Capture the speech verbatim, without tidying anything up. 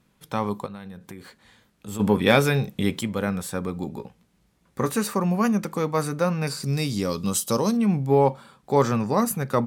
та виконання тих зобов'язань, які бере на себе Google. Процес формування такої бази даних не є одностороннім, бо кожен власник